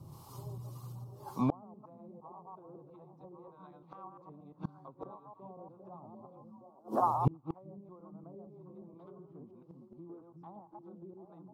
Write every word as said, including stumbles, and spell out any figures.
One day after he had taken an accounting of what God had done, he came to an amazing conclusion. He was absolutely